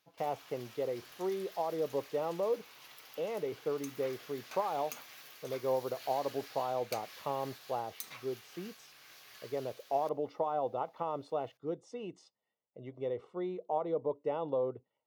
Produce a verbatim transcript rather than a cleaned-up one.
Podcast can get a free audiobook download and a thirty-day free trial when they go over to audibletrial.com slash good seats. Again, that's audibletrial.com slash good seats, and you can get a free audiobook download